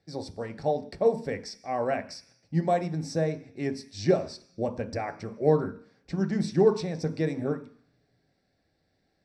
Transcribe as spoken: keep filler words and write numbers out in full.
nasal spray called Cofix R X. You might even say it's just what the doctor ordered to reduce your chance of getting hurt.